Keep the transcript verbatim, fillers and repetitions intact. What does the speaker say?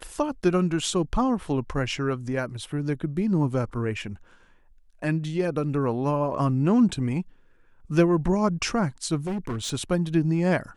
thought that under so powerful a pressure of the atmosphere there could be no evaporation, and yet under a law unknown to me, there were broad tracts of vapor suspended in the air.